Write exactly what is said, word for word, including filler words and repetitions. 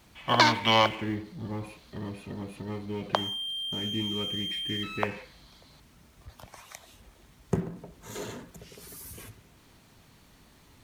Раз, два, три. Раз, раз, раз, раз, два, три. Один, два, три, четыре, пять.